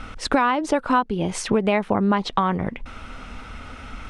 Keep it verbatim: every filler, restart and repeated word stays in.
Scribes or copyists were therefore much honored.